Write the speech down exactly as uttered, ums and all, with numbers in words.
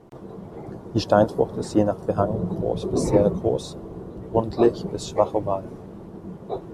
Die Steinfrucht ist je nach Behang groß bis sehr groß, rundlich bis schwach oval.